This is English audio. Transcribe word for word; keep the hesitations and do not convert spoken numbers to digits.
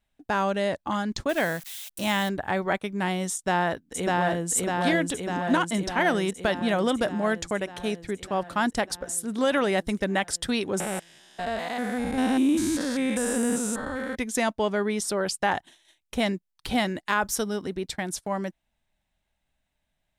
about it on Twitter, and I recognized that it that was it geared, was, it was, not entirely, was, but you know, a little bit more toward a K through twelve context. But literally, I think the next tweet was an example of a resource that can can absolutely be transformative.